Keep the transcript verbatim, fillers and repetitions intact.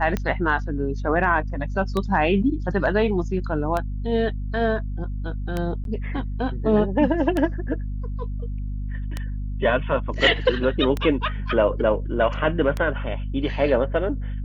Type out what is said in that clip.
عارف احنا في الشوارع كلاكسات صوتها عالي، فتبقى زي الموسيقى اللي هو انت عارفه فكرت في دلوقتي ممكن لو لو لو حد مثلا هيحكي لي حاجه مثلا